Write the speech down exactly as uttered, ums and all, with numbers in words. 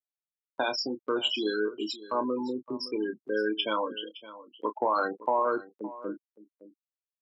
Passing first year is commonly considered very challenging, requiring hard and